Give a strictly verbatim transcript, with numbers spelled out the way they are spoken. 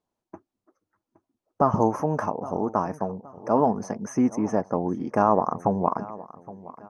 八號風球好大風，九龍城獅子石道而家橫風橫雨